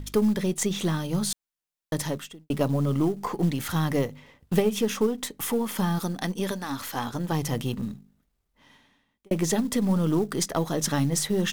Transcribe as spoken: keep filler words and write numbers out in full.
Stumm dreht sich Laios, anderthalbstündiger Monolog um die Frage, welche Schuld Vorfahren an ihre Nachfahren weitergeben. Der gesamte Monolog ist auch als reines Hörspiel